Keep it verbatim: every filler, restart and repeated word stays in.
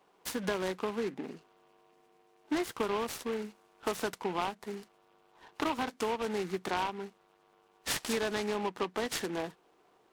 далековидний. Низькорослий, хосаткуватий, прогартований вітрами, шкіра на ньому пропечена